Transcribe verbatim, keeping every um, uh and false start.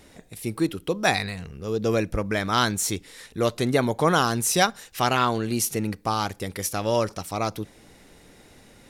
E fin qui tutto bene, dove, dove è il problema? Anzi, lo attendiamo con ansia, farà un listening party anche stavolta, farà tutto.